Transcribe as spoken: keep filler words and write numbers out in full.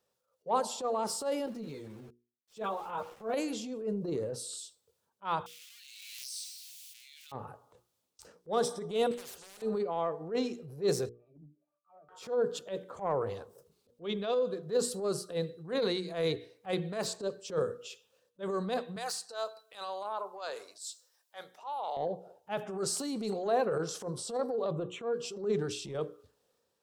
What shall I say unto you? Shall I praise you in this? I praise you not. Once again, this morning we are revisiting our church at Corinth. We know that this was a, really a, a messed up church. They were messed up in a lot of ways. And Paul, after receiving letters from several of the church leadership,